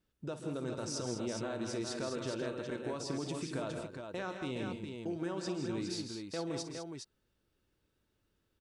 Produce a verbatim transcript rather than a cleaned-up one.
da fundamentação e análise à escala de alerta precoce modificada, E A P M, ou M E L S em inglês, é uma